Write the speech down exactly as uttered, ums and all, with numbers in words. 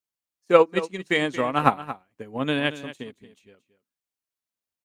So, Michigan fans are on a high. They won a national championship.